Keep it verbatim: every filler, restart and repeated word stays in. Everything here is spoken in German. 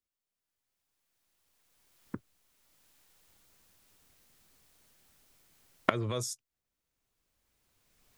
Also was